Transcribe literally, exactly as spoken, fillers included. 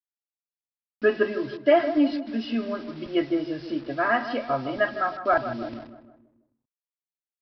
Bedriuwstechnysk besjoen biedt dizze situaasje allinnich mar foardielen.